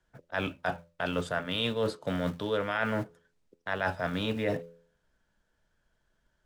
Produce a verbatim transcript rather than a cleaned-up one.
a, a- a los amigos como tú, hermano, a la familia.